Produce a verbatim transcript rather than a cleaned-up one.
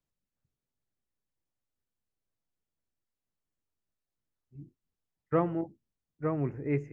Rómulo, Rómulo, ese.